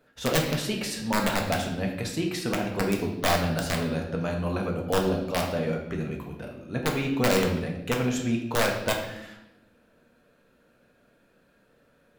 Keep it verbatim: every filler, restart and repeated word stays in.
Se on ehkä siksi, mä oon vähän väsynyt, ehkä siksi se vähän niin kuin vituttaa mennä salille, että mä en ole levennyt ollenkaan, tai ei ole pitänyt mitään lepoviikkoja, ei ole mitään kevennysviikkoa, että